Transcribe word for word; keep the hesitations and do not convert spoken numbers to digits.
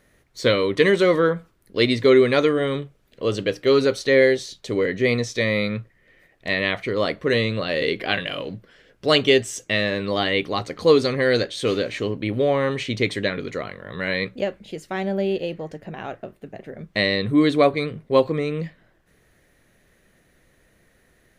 So dinner's over. Ladies go to another room. Elizabeth goes upstairs to where Jane is staying. And after, like, putting, like, I don't know, blankets and, like, lots of clothes on her that so that she'll be warm, she takes her down to the drawing room, right? Yep, she's finally able to come out of the bedroom. And who is welcoming welcoming